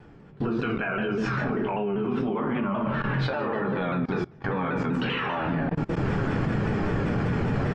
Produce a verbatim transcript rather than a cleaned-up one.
list of badges like all over the floor, you know. Shadow of them just kill us and say, yeah.